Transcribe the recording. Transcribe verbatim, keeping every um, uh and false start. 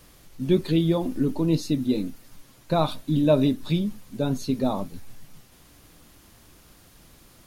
De Crillon le connaissait bien, car il l'avait pris dans ses gardes.